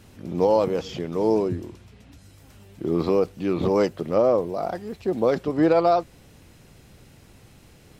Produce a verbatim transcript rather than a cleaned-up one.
nove assinou e, e os outros dezoito não. Larga esse manjo, tu vira nada.